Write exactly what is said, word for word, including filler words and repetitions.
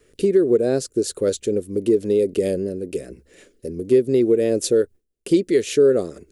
Peter would ask this question of McGivney again and again, and McGivney would answer, "Keep your shirt on.